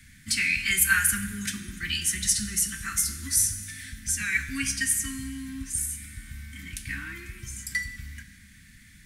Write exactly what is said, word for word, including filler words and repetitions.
is uh, some water already, so just to loosen up our sauce. So oyster sauce, and it goes.